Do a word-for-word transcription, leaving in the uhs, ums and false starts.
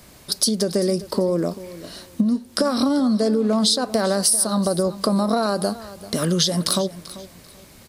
Partito dell'Eicolo, nu carran de lo lanciar per la samba do camarada, per lo gentrau.